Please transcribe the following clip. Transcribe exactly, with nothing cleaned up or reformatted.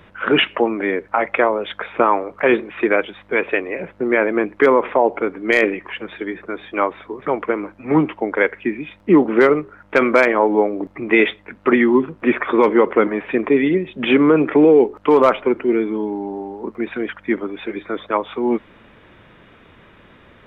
responder àquelas que são as necessidades do S N S, nomeadamente pela falta de médicos no Serviço Nacional de Saúde. É um problema muito concreto que existe. E o Governo também, ao longo deste período, disse que resolveu o problema em sessenta dias, desmantelou toda a estrutura do, da Comissão Executiva do Serviço Nacional de Saúde,